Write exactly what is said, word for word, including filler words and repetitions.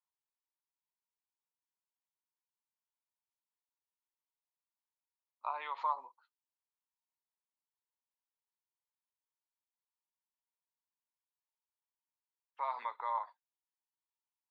أيوه فاهمك. فاهمك آه.